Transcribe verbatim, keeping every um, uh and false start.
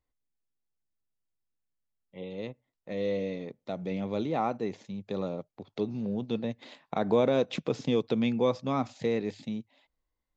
É, é, tá bem avaliada, assim, pela, por todo mundo, né? Agora, tipo assim, eu também gosto de uma série, assim,